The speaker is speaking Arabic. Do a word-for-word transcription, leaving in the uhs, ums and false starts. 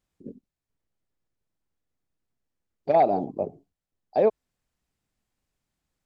فعلا. ايوه.